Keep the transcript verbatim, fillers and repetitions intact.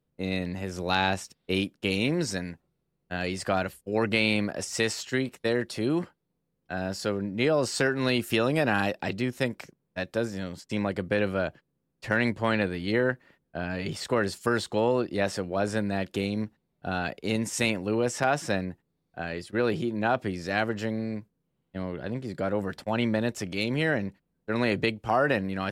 in his last eight games, and uh, he's got a four-game assist streak there too. Uh, so Neil is certainly feeling it. And I, I do think that does you know seem like a bit of a turning point of the year. Uh, he scored his first goal. Yes, it was in that game uh, in Saint Louis, Huss, and uh, he's really heating up. He's averaging, you know, I think he's got over twenty minutes a game here, and certainly a big part. And you know,